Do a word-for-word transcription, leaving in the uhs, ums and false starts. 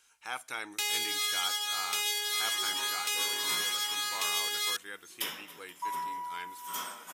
halftime ending shot, uh, halftime shot, there we go, that's from far out, and of course you had to see it replayed fifteen times.